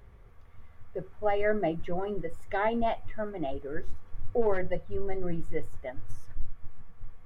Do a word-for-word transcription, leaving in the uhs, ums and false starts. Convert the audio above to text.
The player may join the Skynet Terminators or the Human Resistance.